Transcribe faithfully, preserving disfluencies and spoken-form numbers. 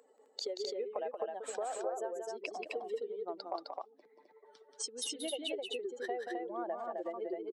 qui avait lieu pour la première fois au hasard musique en février deux mille vingt-trois. Si vous suivez l'actualité de très très loin à la fin de l'année